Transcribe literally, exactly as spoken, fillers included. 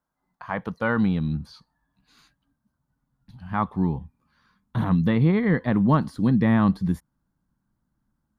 hypothermiums. How cruel. Um, the hair at once went down to the